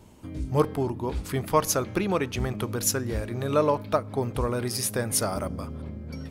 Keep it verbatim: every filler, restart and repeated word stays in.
Morpurgo fu in forza al primo reggimento bersaglieri nella lotta contro la resistenza araba.